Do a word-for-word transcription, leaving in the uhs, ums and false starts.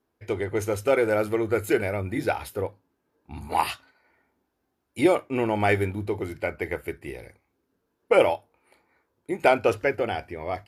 detto che questa storia della svalutazione era un disastro, ma io non ho mai venduto così tante caffettiere. Però, intanto aspetta un attimo, va.